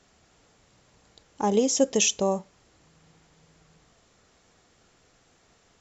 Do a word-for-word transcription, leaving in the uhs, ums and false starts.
алиса ты что